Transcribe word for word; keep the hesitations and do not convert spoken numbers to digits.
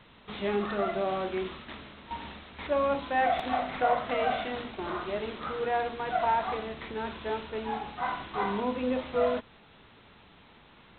gentle doggy. So affectionate, so patient. I'm getting food out of my pocket. It's not jumping. I'm moving the food.